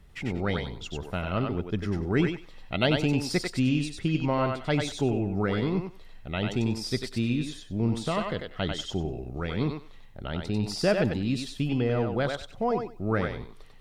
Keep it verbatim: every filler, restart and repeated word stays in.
Rings were found with the jewelry. A nineteen sixties Piedmont High School ring, a nineteen sixties Woonsocket High School ring, a nineteen seventies female West Point ring,